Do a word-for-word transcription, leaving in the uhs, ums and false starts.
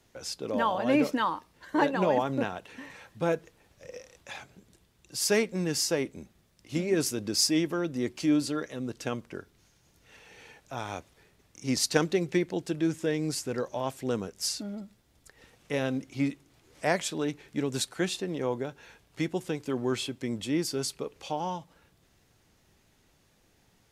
at all. No, and he's not. I know no, him. I'm not. But uh, Satan is Satan. He is the deceiver, the accuser, and the tempter. Uh, he's tempting people to do things that are off limits. Mm-hmm. And he actually, you know, this Christian yoga, people think they're worshiping Jesus, but Paul